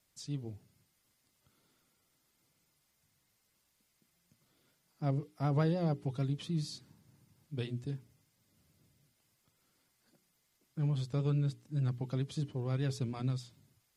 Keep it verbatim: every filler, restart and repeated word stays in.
سيبه. Ah, vaya a Apocalipsis veinte. Hemos estado en, este, en Apocalipsis por varias semanas.